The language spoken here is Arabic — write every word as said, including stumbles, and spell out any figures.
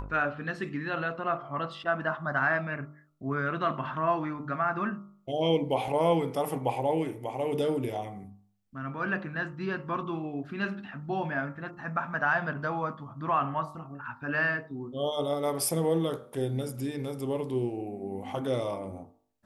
ففي الناس الجديده اللي هي طالعه في حوارات الشعب ده احمد عامر ورضا البحراوي والجماعه دول. اه البحراوي، انت عارف البحراوي؟ البحراوي دولي يا عم. ما انا بقول لك الناس ديت برضو في ناس بتحبهم، يعني في ناس بتحب احمد عامر دوت وحضوره على المسرح والحفلات و... اه لا لا، بس انا بقول لك الناس دي، الناس دي برضو حاجة